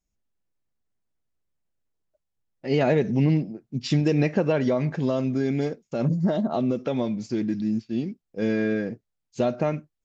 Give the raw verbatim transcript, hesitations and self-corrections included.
E ya evet, bunun içimde ne kadar yankılandığını sana anlatamam bu söylediğin şeyin. Ee, zaten